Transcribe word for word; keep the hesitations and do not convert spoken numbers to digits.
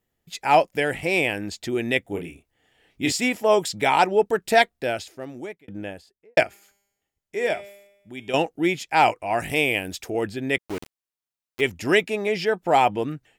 out their hands to iniquity. You see, folks, God will protect us from wickedness if, if we don't reach out our hands towards iniquity. If drinking is your problem,